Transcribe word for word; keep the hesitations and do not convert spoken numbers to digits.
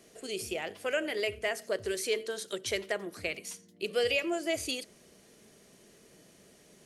judicial fueron electas cuatrocientas ochenta mujeres. Y podríamos decir